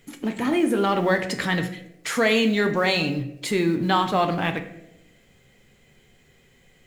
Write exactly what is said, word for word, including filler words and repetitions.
like that is a lot of work to kind of train your brain to not automatic